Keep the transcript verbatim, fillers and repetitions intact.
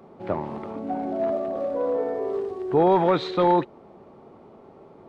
Tendre. Pauvre sot.